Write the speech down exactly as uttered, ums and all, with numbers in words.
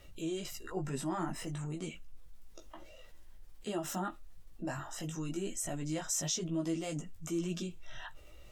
et au besoin, faites-vous aider. Et enfin, bah, faites-vous aider, ça veut dire sachez demander de l'aide, déléguer.